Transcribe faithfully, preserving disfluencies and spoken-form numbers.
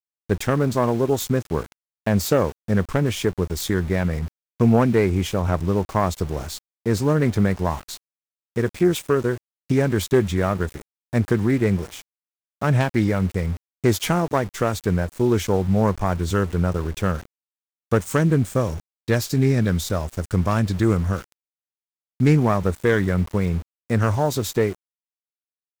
determines on a little smith work. And so, in apprenticeship with a Sir Gawain, whom one day he shall have little cause to bless, is learning to make locks. It appears further, he understood geography, and could read English. Unhappy young king, his childlike trust in that foolish old Maurepas deserved another return. But friend and foe, destiny and himself have combined to do him hurt. Meanwhile the fair young queen, in her halls of state,